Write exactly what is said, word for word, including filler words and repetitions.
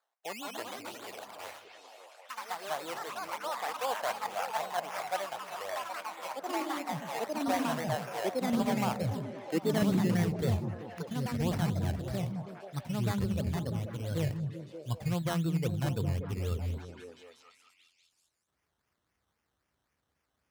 お兄ちゃんに見てるのまあ要するにお父さんにはあんまり分かれなくて絶対に食べないでベテランになんてベテランになんてこの番組で何度もやっててまあこの番組でも何度もやってるようでまあこの番組でも何度もやってるように